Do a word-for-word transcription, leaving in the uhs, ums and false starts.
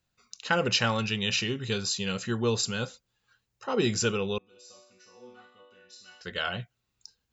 kind of a challenging issue because, you know, if you're Will Smith, probably exhibit a little bit of self-control and not go up there and smack the guy.